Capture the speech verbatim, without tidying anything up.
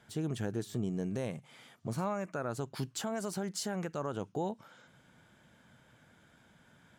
책임을 져야 될 수는 있는데 뭐 상황에 따라서 구청에서 설치한 게 떨어졌고